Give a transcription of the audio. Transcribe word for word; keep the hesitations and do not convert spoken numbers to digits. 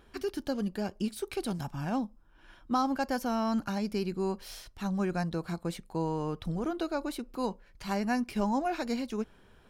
하도 듣다 보니까 익숙해졌나 봐요. 마음 같아선 아이 데리고 박물관도 가고 싶고 동물원도 가고 싶고 다양한 경험을 하게 해주고